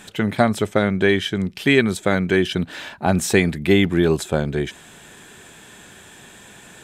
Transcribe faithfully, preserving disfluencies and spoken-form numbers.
Cancer Foundation, Cliona's Foundation and Saint Gabriel's Foundation.